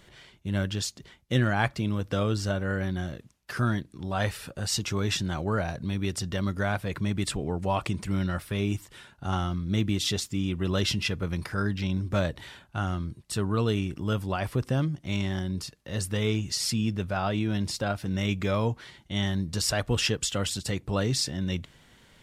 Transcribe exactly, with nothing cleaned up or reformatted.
you know, just interacting with those that are in a current life uh, situation that we're at. Maybe it's a demographic, maybe it's what we're walking through in our faith, um, maybe it's just the relationship of encouraging, but um, to really live life with them, and as they see the value and stuff and they go and discipleship starts to take place and they